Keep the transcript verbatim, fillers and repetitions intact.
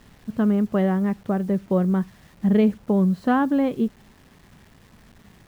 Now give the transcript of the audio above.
también puedan actuar de forma responsable y